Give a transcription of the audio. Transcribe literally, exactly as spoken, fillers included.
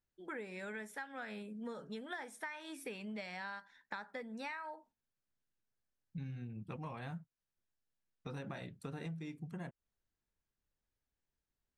rượu rồi xong rồi mượn những lời say xịn để ờ, tỏ tình nhau. Ừ, đúng rồi á. Tôi thấy vậy, tôi thấy em vê cũng rất là